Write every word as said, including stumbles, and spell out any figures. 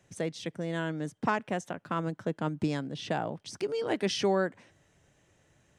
website, strictly anonymous podcast dot com, and click on Be on the Show. Just give me like a short